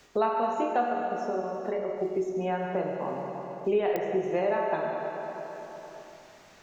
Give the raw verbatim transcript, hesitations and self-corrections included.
La klasika profesoro tre okupis mian tempon. Lia estis vera kanto.